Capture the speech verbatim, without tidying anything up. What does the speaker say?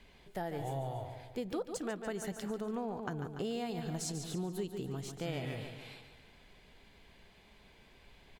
です。でどっちもやっぱり先ほど の, あの エーアイ の話に紐づいていまして、